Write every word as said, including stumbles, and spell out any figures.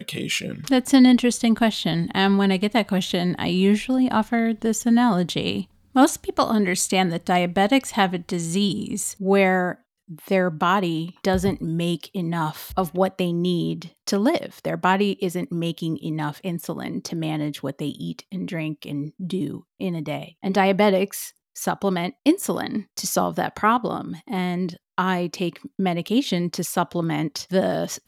communication? That's an interesting question. And when I get that question, I usually offer this analogy. Most people understand that diabetics have a disease where their body doesn't make enough of what they need to live. Their body isn't making enough insulin to manage what they eat and drink and do in a day. And diabetics supplement insulin to solve that problem. And I take medication to supplement the